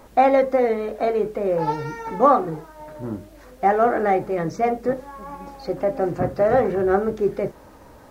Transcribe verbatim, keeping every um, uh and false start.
Elle était, elle était bonne. Hmm. Et alors elle a été enceinte. C'était un facteur, un jeune homme qui était